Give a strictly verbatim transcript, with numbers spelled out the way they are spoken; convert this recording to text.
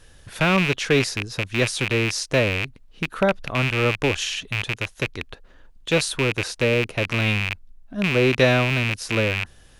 Found the traces of yesterday's stag, he crept under a bush into the thicket, just where the stag had lain, and lay down in its lair.